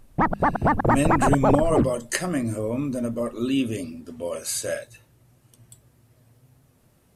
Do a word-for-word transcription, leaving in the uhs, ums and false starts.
Men dream more about coming home than about leaving, the boy said.